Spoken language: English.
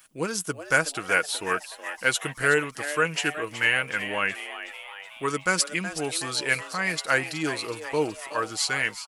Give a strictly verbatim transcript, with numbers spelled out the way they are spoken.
What is the best of that sort, as compared with the friendship of man and wife, where the best impulses and highest ideals of both are the same?